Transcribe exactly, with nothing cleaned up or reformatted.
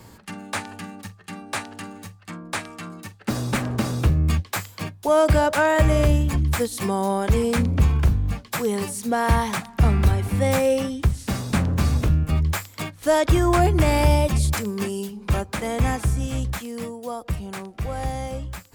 Woke up early this morning with a smile on my face. Thought you were next to me, but then I see you walking away.